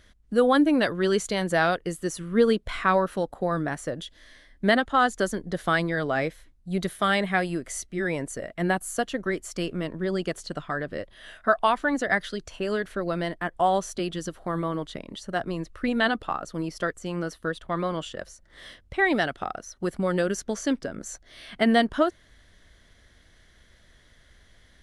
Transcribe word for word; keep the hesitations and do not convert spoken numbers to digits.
The one thing that really stands out is this really powerful core message. Menopause doesn't define your life. You define how you experience it. And that's such a great statement, really gets to the heart of it. Her offerings are actually tailored for women at all stages of hormonal change. So that means premenopause, when you start seeing those first hormonal shifts. Perimenopause, with more noticeable symptoms. And then post